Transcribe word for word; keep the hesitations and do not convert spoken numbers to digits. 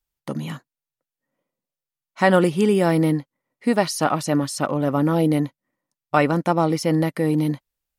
loputtomia. Hän oli hiljainen, hyvässä asemassa oleva nainen, aivan tavallisen näköinen,